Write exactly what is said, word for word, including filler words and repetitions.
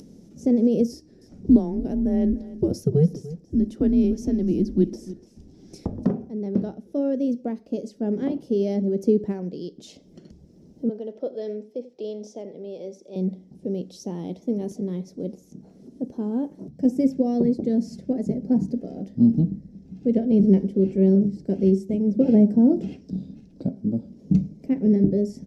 centimetres long, and then what's the width? And the twenty centimetres width. And then we've got four of these brackets from IKEA. They were two pounds each. And we're going to put them fifteen centimetres in from each side. I think that's a nice width apart. Because this wall is just, what is it, plasterboard? Mm-hmm. We don't need an actual drill. We've just got these things. What are they called? Can't remember. Can't remember.